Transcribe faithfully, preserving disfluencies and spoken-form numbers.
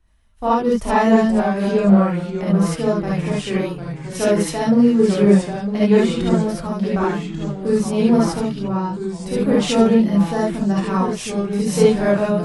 Fought with talent Akiyomori and was killed by treachery, so his family was ruined, and Yoshitomo's concubine, whose name was Tokiwa, took her children and fled from the house to save her own